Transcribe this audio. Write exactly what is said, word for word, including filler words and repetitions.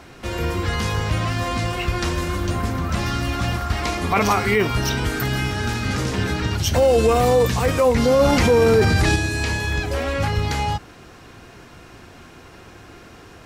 What about you? Oh, well, I don't know, but...